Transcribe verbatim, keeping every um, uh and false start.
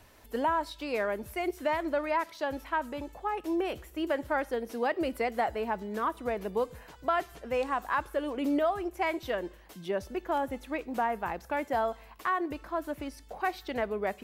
the last year, and since then the reactions have been quite mixed. Even persons who admitted that they have not read the book, but they have absolutely no intention just because it's written by Vybz Kartel and because of his questionable reputation.